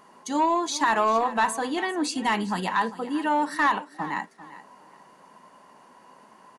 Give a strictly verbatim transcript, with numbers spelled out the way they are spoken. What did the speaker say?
جو شراب و سایر نوشیدنی‌های الکلی را خلق کند.